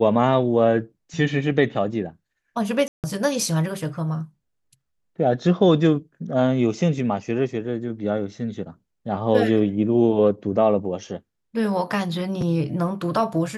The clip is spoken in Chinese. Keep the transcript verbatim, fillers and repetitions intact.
我吗？我其实是被调剂的。哦，你是被调剂，那你喜欢这个学科吗？对啊，之后就嗯有兴趣嘛，学着学着就比较有兴趣了，然后就对，一路读到了博士。对，我感觉你能读到博士